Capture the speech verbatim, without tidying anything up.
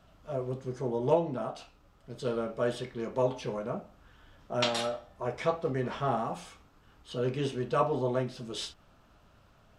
uh, what we call a long nut. It's a, basically a bolt joiner. Uh, I cut them in half, so it gives me double the length of a